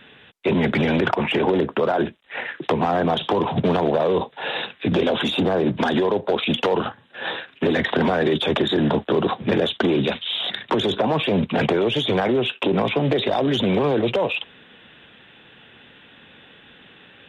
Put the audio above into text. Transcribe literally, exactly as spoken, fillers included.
en mi opinión, del Consejo Electoral, tomada además por un abogado de la oficina del mayor opositor de la extrema derecha, que es el doctor de la Espriella, pues estamos en, ante dos escenarios que no son deseables ninguno de los dos.